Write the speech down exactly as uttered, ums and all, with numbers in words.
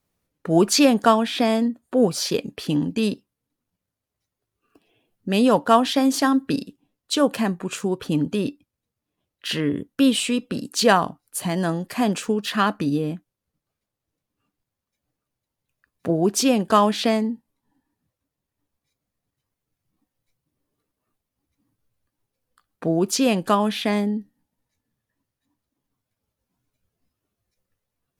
不见高山不显平地。没有高山相比，就看不出平地，只必须比较才能看出差别。不见高山，不见高山。